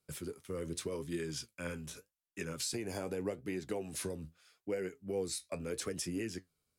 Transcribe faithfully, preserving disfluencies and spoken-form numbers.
for, for over twelve years. And, you know, I've seen how their rugby has gone from where it was, I don't know, twenty years